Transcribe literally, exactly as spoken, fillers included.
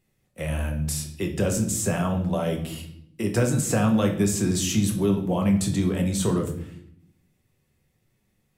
And it doesn't sound like, it doesn't sound like this is, she's will, wanting to do any sort of